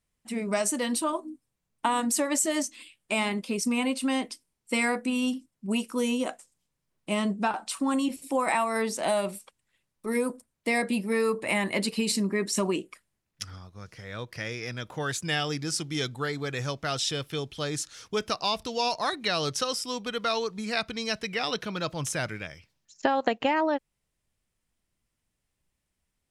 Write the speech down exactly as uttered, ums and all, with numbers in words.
through residential um, services and case management, therapy, weekly, and about twenty-four hours of group, therapy group, and education groups a week. Oh, okay, okay. And of course, Natalie, this will be a great way to help out Sheffield Place with the Off the Wall Art Gala. Tell us a little bit about what will be happening at the gala coming up on Saturday. So the gala